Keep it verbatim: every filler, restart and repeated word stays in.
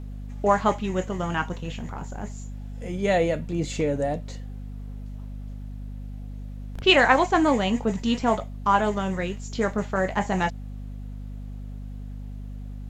or help you with the loan application process. Yeah, yeah, please share that. Peter, I will send the link with detailed auto loan rates to your preferred S M S.